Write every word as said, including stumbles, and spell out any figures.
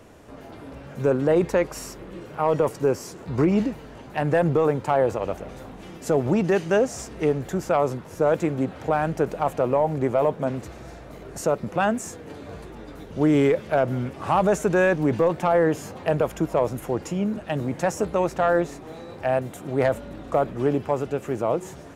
the latex out of this breed and then building tires out of that. So we did this in two thousand thirteen. We planted, after long development, certain plants. We um, harvested it, we built tires end of two thousand fourteen, and we tested those tires, and we have got really positive results.